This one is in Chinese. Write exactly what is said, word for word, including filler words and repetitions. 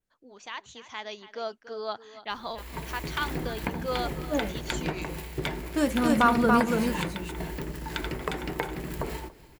武侠题材的一个歌，然后他唱的一个主题曲，这个挺有八部的历史。